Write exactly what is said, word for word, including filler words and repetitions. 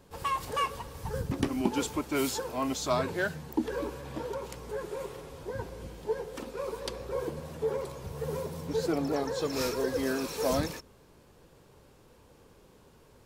And we'll just put those on the side here. Just set them down somewhere over here, it's fine.